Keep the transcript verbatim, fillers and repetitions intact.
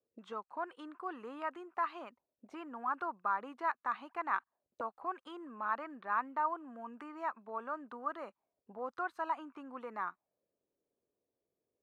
ᱡᱚᱠᱷᱚᱱ ᱤᱧ ᱠᱚ ᱞᱟᱹᱭ ᱟᱹᱫᱤᱧ ᱛᱟᱦᱮᱸᱫ ᱡᱮ ᱱᱚᱶᱟ ᱫᱚ ᱵᱟᱹᱲᱤᱡᱟᱜ ᱛᱟᱦᱮᱸ ᱠᱟᱱᱟ, ᱛᱚᱠᱷᱚᱱ ᱤᱧ ᱢᱟᱨᱮᱱ ᱨᱟᱱᱼᱰᱟᱣᱩᱱ ᱢᱚᱱᱫᱤᱨ ᱨᱮᱭᱟᱜ ᱵᱚᱞᱚᱱ ᱫᱩᱣᱟᱹᱨ ᱨᱮ ᱵᱚᱛᱚᱨ ᱥᱟᱞᱟᱜ ᱤᱧ ᱛᱤᱸᱜᱩ ᱞᱮᱱᱟ ᱾